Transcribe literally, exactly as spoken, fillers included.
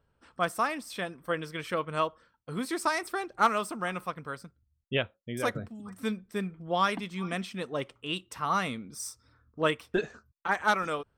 My science friend is going to show up and help. Who's your science friend? I don't know, some random fucking person. Yeah, exactly. It's like, then, then why did you mention it like eight times? Like, I, I don't know.